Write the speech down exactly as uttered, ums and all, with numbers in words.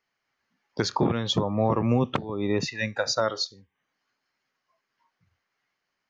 Descubren su amor mutuo y deciden casarse.